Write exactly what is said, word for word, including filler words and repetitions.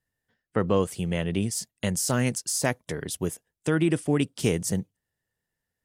For both humanities and science sectors with thirty to forty kids and